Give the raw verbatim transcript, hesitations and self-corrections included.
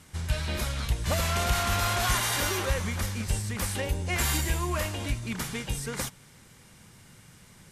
Oh, that's a very easy thing if you're doing the Ibiza.